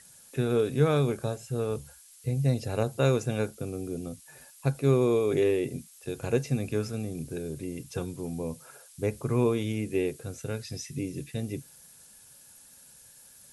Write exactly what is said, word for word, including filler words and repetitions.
저 유학을 가서 굉장히 잘 왔다고 생각드는 거는 학교에 저 가르치는 교수님들이 전부 뭐 맥그로 힐의 컨스트럭션 시리즈 편집